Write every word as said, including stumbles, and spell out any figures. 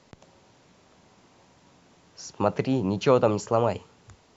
смотри ничего там не сломай